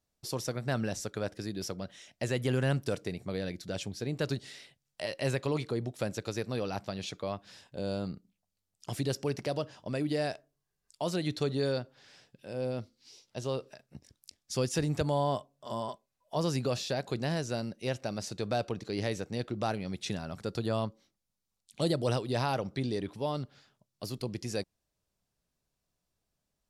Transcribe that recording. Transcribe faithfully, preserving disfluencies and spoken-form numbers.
Oroszországnak nem lesz a következő időszakban. Ez egyelőre nem történik meg a jelenlegi tudásunk szerint, tehát hogy ezek a logikai bukfencek azért nagyon látványosak a, a Fidesz politikában, amely ugye azzal együtt, hogy ez a... Szóval szerintem a, a, az az igazság, hogy nehezen értelmezhető a belpolitikai helyzet nélkül bármi, amit csinálnak. Tehát, hogy a, nagyjából ugye három pillérük van, az utóbbi tizen